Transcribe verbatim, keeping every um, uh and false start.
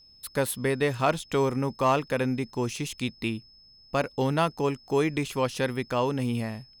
ਇਸ ਕਸਬੇ ਦੇ ਹਰ ਸਟੋਰ ਨੂੰ ਕਾਲ ਕਰਨ ਦੀ ਕੋਸ਼ਿਸ਼ ਕੀਤੀ ਪਰ ਉਹਨਾਂ ਕੋਲ ਕੋਈ ਡਿਸ਼ਵਾਸ਼ਰ ਵਿਕਾਊ ਨਹੀਂ ਹੈ।